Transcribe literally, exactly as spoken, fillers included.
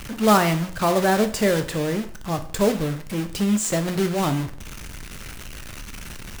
Lyon, Colorado Territory, October eighteen seventy-one.